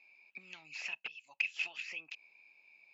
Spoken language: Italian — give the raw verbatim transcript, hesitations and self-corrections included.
Non sapevo che fosse in